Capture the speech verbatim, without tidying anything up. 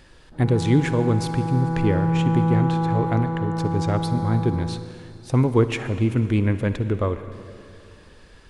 And as usual, when speaking of Pierre, she began to tell anecdotes of his absent-mindedness, some of which had even been invented about him.